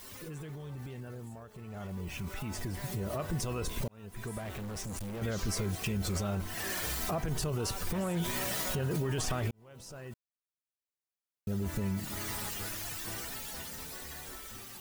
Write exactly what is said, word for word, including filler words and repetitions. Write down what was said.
is there going to be another marketing automation piece? Because, you know, up until this point, if you go back and listen to the other episodes James was on, up until this point, you know, we're just talking websites and everything.